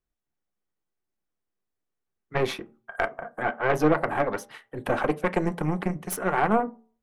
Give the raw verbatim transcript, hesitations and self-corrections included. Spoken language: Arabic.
ماشي. أ- أ- عايز اقول لك على حاجه، بس انت خليك فاكر ان انت ممكن تسال على